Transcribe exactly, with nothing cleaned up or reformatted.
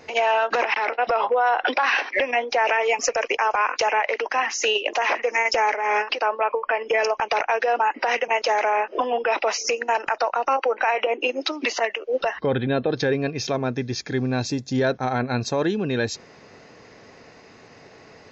Ya, berharap bahwa entah dengan cara yang seperti apa, cara edukasi, entah dengan cara kita melakukan dialog antar agama, entah dengan cara mengunggah postingan atau apapun, keadaan ini tuh bisa diubah. Koordinator Jaringan Islam Anti Diskriminasi Jihad Aan Ansori menilai